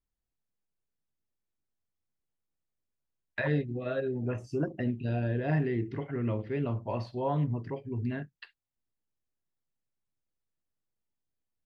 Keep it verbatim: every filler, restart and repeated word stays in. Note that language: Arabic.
ايوه ايوه، بس لا، انت الاهلي تروح له لو فين، لو في اسوان هتروح له هناك.